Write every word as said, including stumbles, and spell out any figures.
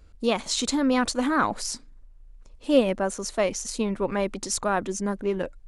Yes, she turned me out of the house. Here Basil's face assumed what may be described as an ugly look.